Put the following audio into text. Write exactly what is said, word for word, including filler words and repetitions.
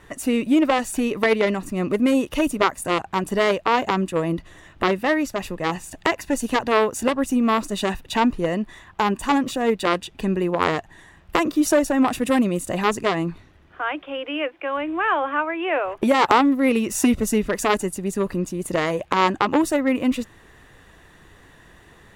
To University Radio Nottingham with me, Katie Baxter, and today I am joined by a very special guest, ex-Pussycat Doll, Celebrity MasterChef champion and talent show judge Kimberly Wyatt. Thank you so, so much for joining me today. How's it going? Hi, Katie. It's going well. How are you? Yeah, I'm really super, super excited to be talking to you today, and I'm also really interested